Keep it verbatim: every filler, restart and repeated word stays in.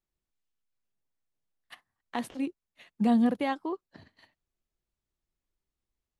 Asli, gak ngerti aku.